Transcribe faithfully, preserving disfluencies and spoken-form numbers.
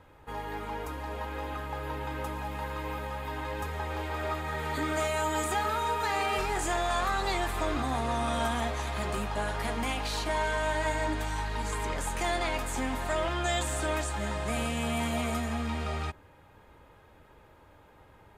There was always a longing for more, a deeper connection was disconnecting from the source within.